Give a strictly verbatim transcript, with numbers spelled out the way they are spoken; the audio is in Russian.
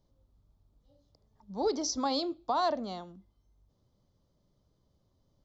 будешь моим парнем